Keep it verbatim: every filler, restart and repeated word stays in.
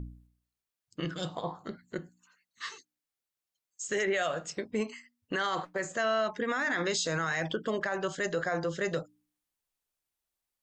No, stereotipi. No, questa primavera invece no, è tutto un caldo freddo, caldo freddo.